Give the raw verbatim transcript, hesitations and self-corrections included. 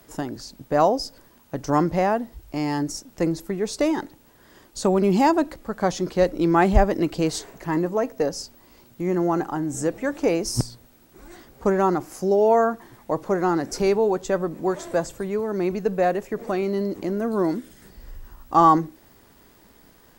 things, bells, a drum pad, and things for your stand. So when you have a percussion kit, you might have it in a case kind of like this. You're going to want to unzip your case, put it on a floor or put it on a table, whichever works best for you, or maybe the bed if you're playing in, in the room. Um,